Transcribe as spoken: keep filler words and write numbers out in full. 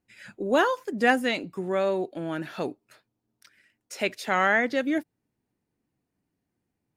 Wealth doesn't grow on hope. Take charge of your